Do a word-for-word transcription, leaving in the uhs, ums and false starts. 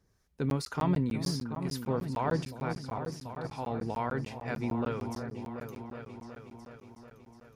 The most common use is for large platforms to haul large, heavy loads.